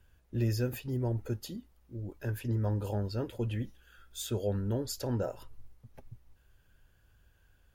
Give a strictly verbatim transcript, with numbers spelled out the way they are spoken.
Les infiniment petits ou infiniment grands introduits seront non standards.